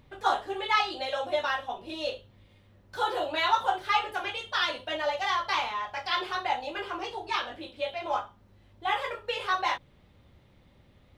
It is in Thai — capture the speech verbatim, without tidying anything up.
เกิดขึ้นไม่ได้อีกในโรงพยาบาลของพี่คือถึงแม้ว่าคนไข้มันจะไม่ได้ตายหรือเป็นอะไรก็แล้วแต่แต่การทำแบบนี้มันทำให้ทุกอย่างมันผิดเพี้ยนไปหมดแล้วถ้าน้องปีทำแบบ